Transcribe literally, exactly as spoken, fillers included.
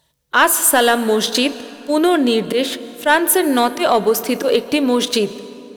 আস সালাম মসজিদ পুনর্নির্দেশ ফ্রান্সের নঁতে অবস্থিত একটি মসজিদ।